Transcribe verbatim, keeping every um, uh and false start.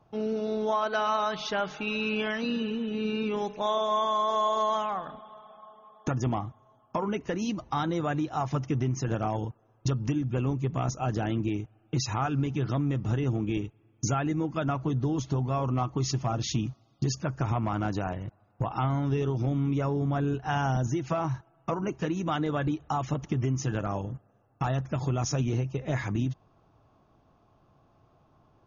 वला शफीई युताअ। तर्जुमा, और उन्हें करीब आने वाली आफत के दिन से डराओ जब दिल गलों के पास आ जाएंगे, इस हाल में कि गम में भरे होंगे। जालिमों का ना कोई दोस्त होगा और ना कोई सिफारशी जिसका कहा माना जाए। वअंज़िरहुम यौमल आज़िफ़ा, और उन्हें करीब आने वाली आफत के दिन से डराओ। आयत का खुलासा यह है कि ए हबीब